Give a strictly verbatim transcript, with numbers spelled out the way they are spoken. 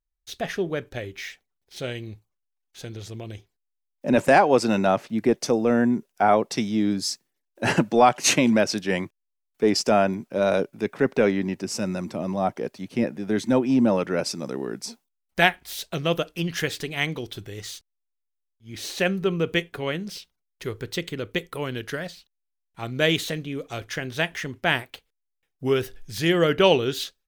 special web page saying, send us the money. And if that wasn't enough, you get to learn how to use blockchain messaging based on uh, the crypto you need to send them to unlock it. You can't, there's no email address, in other words. That's another interesting angle to this. You send them the Bitcoins to a particular Bitcoin address, and they send you a transaction back worth zero dollars